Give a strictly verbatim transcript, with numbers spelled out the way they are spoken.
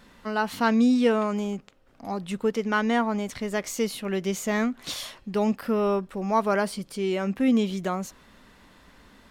La famille, on est, du côté de ma mère, on est très axé sur le dessin. Donc euh, pour moi, voilà, c'était un peu une évidence.